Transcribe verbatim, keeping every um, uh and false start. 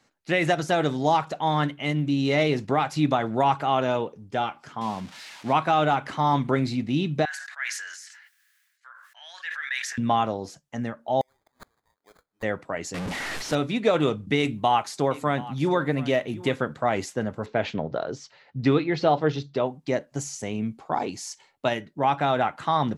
Today's episode of Locked On N B A is brought to you by rock auto dot com. rock auto dot com brings you the best prices for all different makes and models, and they're all their pricing. So if you go to a big box storefront, box you are going to get a different price than a professional does. Do-it-yourselfers just don't get the same price. But rock auto dot com, the